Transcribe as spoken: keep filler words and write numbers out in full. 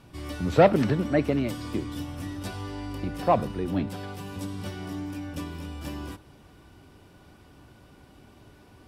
And the serpent didn't make any excuse. He probably winked.